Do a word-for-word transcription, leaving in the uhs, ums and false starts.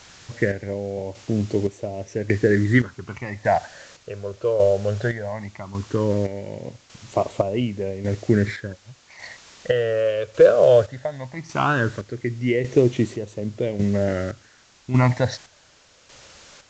che appunto questa serie televisiva che per carità è molto, molto ironica, molto fa, fa ridere in alcune scene, eh, però ti fanno pensare al fatto che dietro ci sia sempre un, un'altra storia.